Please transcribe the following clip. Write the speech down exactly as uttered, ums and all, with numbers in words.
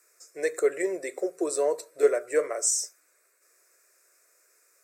n'est que l'une des composantes de la biomasse.